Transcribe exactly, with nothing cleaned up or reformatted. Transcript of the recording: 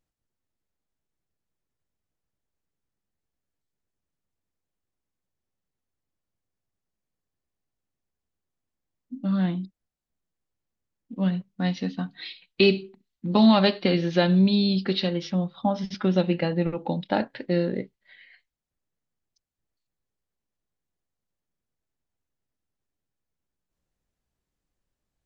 Ouais, ouais, ouais, c'est ça. Et bon, avec tes amis que tu as laissés en France, est-ce que vous avez gardé le contact? Euh,